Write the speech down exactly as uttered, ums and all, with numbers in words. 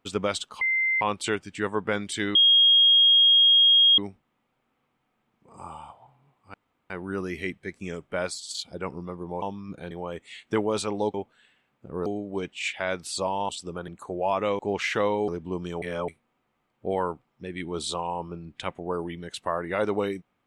was the best concert that you ever been to? Oh, I, I really hate picking out bests. I don't remember most. Um, anyway, there was a local which had songs, the Men in Kawato show. They blew me away. Or maybe it was Zom and Tupperware Remix Party. Either way,